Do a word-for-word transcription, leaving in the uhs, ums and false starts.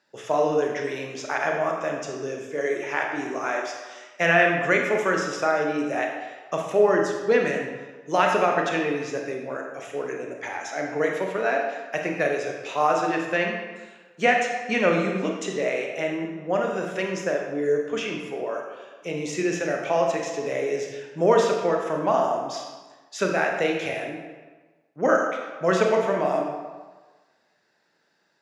follow their dreams. I, I want them to live very happy lives. And I'm grateful for a society that affords women lots of opportunities that they weren't afforded in the past. I'm grateful for that. I think that is a positive thing. Yet, you know, you look today, and one of the things that we're pushing for, and you see this in our politics today, is more support for moms so that they can work. More support for mom